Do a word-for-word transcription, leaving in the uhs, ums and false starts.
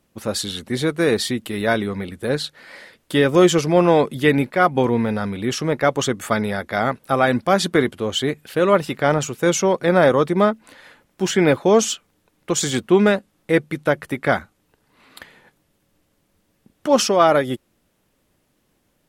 που θα συζητήσετε εσύ και οι άλλοι ομιλητές. Και εδώ ίσως μόνο γενικά μπορούμε να μιλήσουμε, κάπως επιφανειακά, αλλά εν πάση περιπτώσει θέλω αρχικά να σου θέσω ένα ερώτημα που συνεχώς το συζητούμε επιτακτικά. Πόσο άραγε